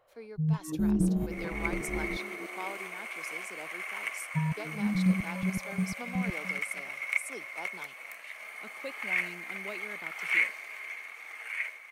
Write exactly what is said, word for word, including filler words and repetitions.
for your best rest with their wide selection of quality mattresses at every price. Get matched at Mattress Firm's Memorial Day sale. Sleep at night. A quick warning on what you're about to hear.